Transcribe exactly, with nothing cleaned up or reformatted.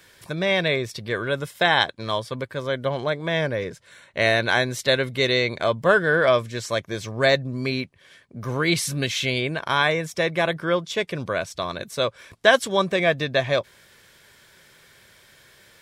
the mayonnaise to get rid of the fat, and also because I don't like mayonnaise. And I, instead of getting a burger of just like this red meat grease machine, I instead got a grilled chicken breast on it. So that's one thing I did to help.